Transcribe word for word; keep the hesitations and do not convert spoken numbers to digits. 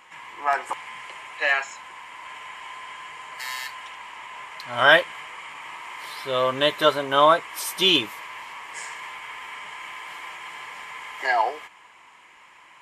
Run. Pass. Alright. So Nick doesn't know it. Steve. L.